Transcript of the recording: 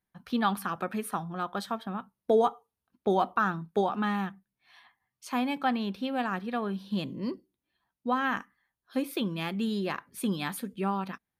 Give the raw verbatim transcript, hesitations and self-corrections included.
พี่น้องสาวประเภท สอง ของเราก็ชอบใช้ว่าปั๊ว ปั๊วป่าง ปั๊วมาก ใช้ในกรณีที่เวลาที่เราเห็นว่า เฮ้ย สิ่งเนี้ยดีอะ สิ่งเนี้ยสุดยอดอะ